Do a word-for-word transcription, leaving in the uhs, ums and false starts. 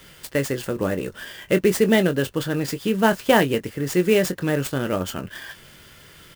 τέσσερις Φεβρουαρίου, επισημαίνοντας πως ανησυχεί βαθιά για τη χρήση βίας εκ μέρους των Ρώσων.